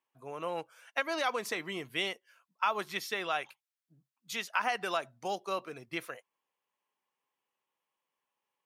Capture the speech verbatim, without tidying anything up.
going on. And really, I wouldn't say reinvent. I would just say like, just I had to like bulk up in a different